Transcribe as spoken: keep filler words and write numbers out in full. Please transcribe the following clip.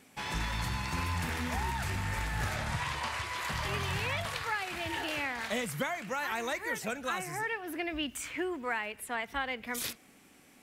It's very bright. I, I like heard, your sunglasses. I heard it was going to be too bright, so I thought I'd come...